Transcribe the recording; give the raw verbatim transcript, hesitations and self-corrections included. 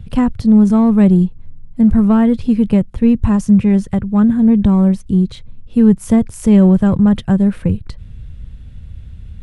The captain was all ready, and provided he could get three passengers at one hundred dollars each, he would set sail without much other freight.